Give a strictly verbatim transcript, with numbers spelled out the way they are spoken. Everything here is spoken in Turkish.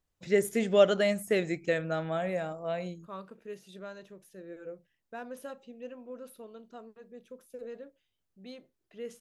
Prestij bu arada en sevdiklerimden var ya. Ay. Kanka Prestige'i ben de çok seviyorum. Ben mesela filmlerin burada sonlarını tahmin etmeyi çok severim. Bir